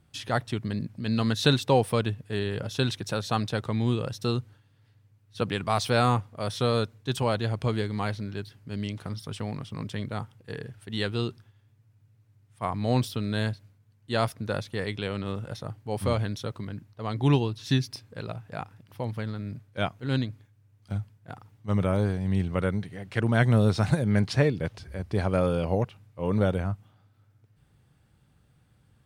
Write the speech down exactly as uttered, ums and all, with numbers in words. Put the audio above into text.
aktivt, men, men når man selv står for det, øh, og selv skal tage sig sammen til at komme ud og afsted, så bliver det bare sværere, og så, det tror jeg, det har påvirket mig sådan lidt med min koncentration og sådan nogle ting der, øh, fordi jeg ved, fra morgenstunden af, i aften, der skal jeg ikke lave noget, altså, hvor mm. førhen, så kunne man, der var en gulerod til sidst, eller ja, en form for en eller anden ja. belønning. Ja. Ja. Hvad med dig, Emil? Hvordan, kan du mærke noget så mentalt, at, at det har været hårdt at undvære det her?